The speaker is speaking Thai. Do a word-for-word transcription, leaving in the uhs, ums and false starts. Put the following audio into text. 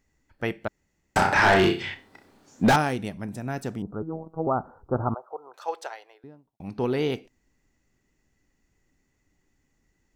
ไปแปลไทยได้เนี่ยมันจะน่าจะมีประโยชน์เพราะว่าจะทำให้คนเข้าใจในเรื่องของตัวเลข